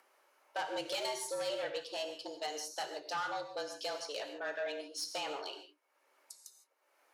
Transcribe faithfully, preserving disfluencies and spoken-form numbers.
But McGinnis later became convinced that MacDonald was guilty of murdering his family.